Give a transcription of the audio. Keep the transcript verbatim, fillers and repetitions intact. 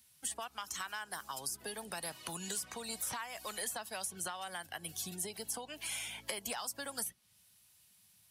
Im Sport macht Hannah eine Ausbildung bei der Bundespolizei und ist dafür aus dem Sauerland an den Chiemsee gezogen. Die Ausbildung ist